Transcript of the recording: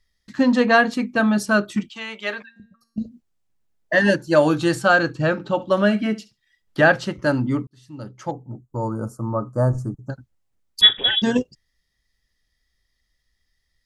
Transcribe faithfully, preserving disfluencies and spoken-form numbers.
Çıkınca gerçekten mesela Türkiye'ye geri evet ya o cesaret hem toplamaya geç gerçekten yurt dışında çok mutlu oluyorsun bak gerçekten.